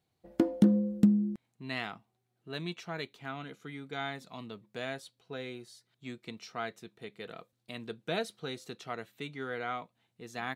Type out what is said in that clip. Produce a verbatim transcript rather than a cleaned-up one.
Now, let me try to count it for you guys on the best place you can try to pick it up. And the best place to try to figure it out is actually